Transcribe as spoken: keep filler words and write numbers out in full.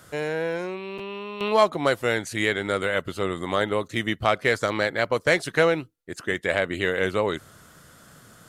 And welcome, my friends, to yet another episode of the Mind Dog T V podcast. I'm Matt Napo. Thanks for coming. It's great to have you here, as always.